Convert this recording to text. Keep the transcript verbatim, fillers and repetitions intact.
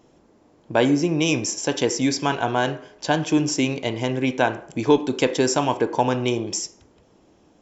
By using Names such as Yusman Aman, Chan Chun Sing and Henry Tan, we hope to capture some of the common names